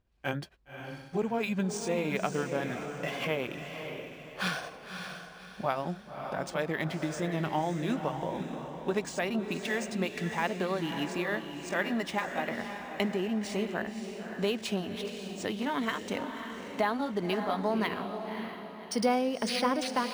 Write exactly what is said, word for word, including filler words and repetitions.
And what do I even say other than, hey? Well, that's why they're introducing an all-new Bumble, with exciting features to make compatibility easier, starting the chat better, and dating safer. They've changed, so you don't have to. Download the new Bumble now. Today, a satisfaction